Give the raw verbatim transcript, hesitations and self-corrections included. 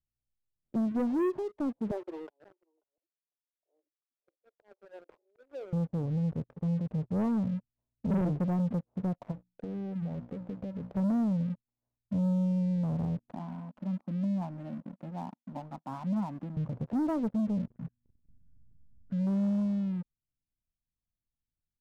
이게 한 살까지가 그런가요? 그때까지는 본능에 의해서 오는 게 그런 게 되고요. 네. 그런데 지가 가끔 뭐 어쨌을 때부터는 음 뭐랄까 그런 본능이 아니라 이제 내가 뭔가 마음에 안 드는 거죠. 생각이 생기니까. 음